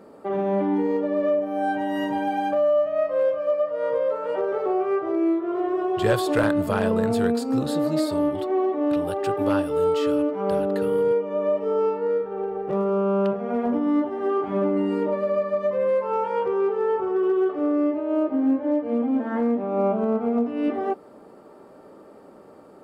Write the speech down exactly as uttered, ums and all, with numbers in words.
Jeff Stratton violins are exclusively sold at electric violin shop dot com.